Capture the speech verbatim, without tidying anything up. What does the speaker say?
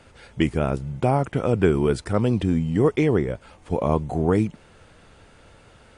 because Doctor Adu is coming to your area for a great